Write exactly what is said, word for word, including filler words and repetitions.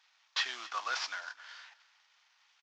to the listener.